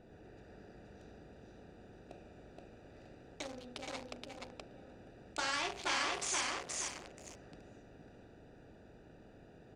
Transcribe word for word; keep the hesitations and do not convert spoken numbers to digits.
Five hacks.